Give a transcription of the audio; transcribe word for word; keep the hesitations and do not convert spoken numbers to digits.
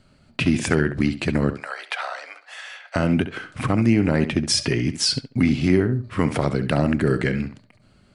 T-third week in Ordinary Time. And from the United States, we hear from Father Don Gergen.